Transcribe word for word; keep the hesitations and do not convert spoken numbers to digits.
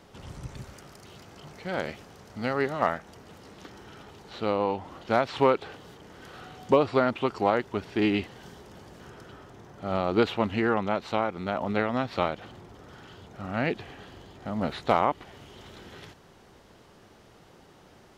Okay, and there we are. So that's what both lamps look like, with the uh, this one here on that side and that one there on that side. Alright, I'm going to stop.